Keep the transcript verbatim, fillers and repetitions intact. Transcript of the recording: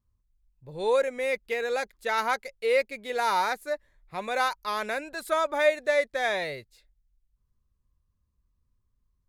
भोरमे केरलक चाहक एक गिलास हमरा आनन्दसँ भरि दैत अछि।